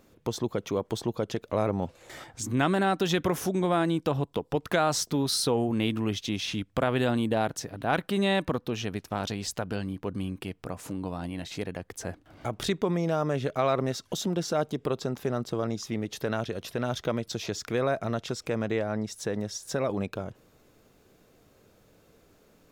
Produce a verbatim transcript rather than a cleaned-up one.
posluchačů a posluchaček Alarmu. Znamená to, že pro fungování tohoto podcastu jsou nejdůležitější pravidelní dárci a dárkyně, protože vytvářejí stabilní podmínky pro fungování naší redakce. A připomínáme, že Alarm je z osmdesát procent financovaný svými čtenáři a čtenářkami, což je skvělé a na české mediální scéně zcela unikátní.